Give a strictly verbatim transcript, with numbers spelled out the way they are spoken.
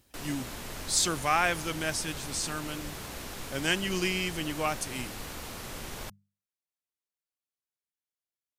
you survive the message, the sermon, and then you leave and you go out to eat.